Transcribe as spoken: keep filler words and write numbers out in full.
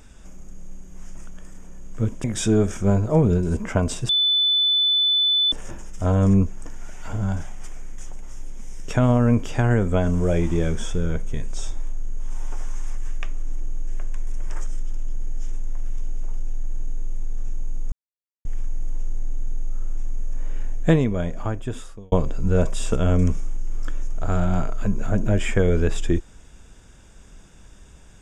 But things of uh, oh, the, the transistor, um, uh, car and caravan radio circuits. Anyway, I just thought that um, uh, I, I'd show this to you.